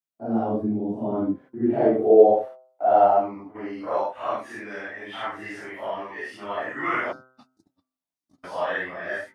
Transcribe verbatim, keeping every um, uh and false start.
allows him more time. We became fourth. Um, we got pumped in the in the Champions League semi-final against United. We would have got anyway.